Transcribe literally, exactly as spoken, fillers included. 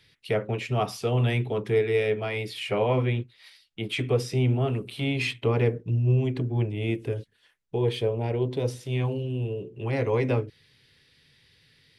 que é a continuação, né? Enquanto ele é mais jovem. E tipo assim, mano, que história muito bonita. Poxa, o Naruto assim é um, um herói da